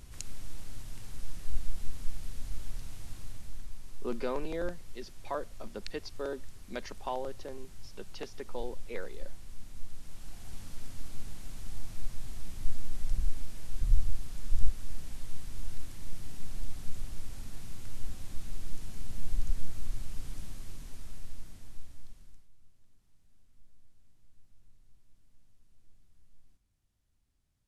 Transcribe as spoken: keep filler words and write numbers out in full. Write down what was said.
Ligonier is part of the Pittsburgh Metropolitan Statistical Area.